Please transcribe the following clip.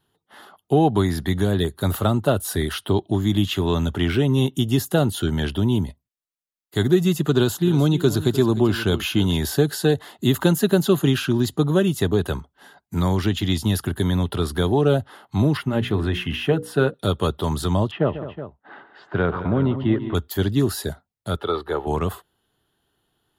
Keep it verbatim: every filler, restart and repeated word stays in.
Оба избегали конфронтации, что увеличивало напряжение и дистанцию между ними. Когда дети подросли, Моника захотела больше общения и секса и в конце концов решилась поговорить об этом. Но уже через несколько минут разговора муж начал защищаться, а потом замолчал. Страх Моники подтвердился. От разговоров